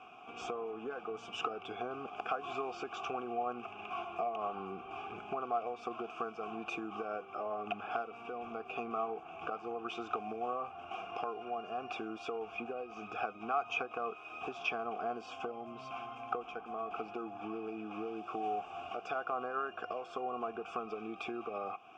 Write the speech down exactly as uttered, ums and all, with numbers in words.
So yeah, go subscribe to him. Kaijuzilla six twenty-one, um, one of my also good friends on YouTube that um, had a film that came out, Godzilla versus. Gamora, part one and two. So if you guys have not checked out his channel and his films, go check them out because they're really, really cool. Attack on Eric, also one of my good friends on YouTube. Uh,